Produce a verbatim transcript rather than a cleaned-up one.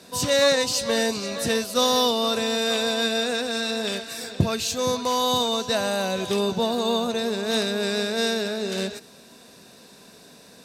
چشم انتظاره پاشو مادر دوباره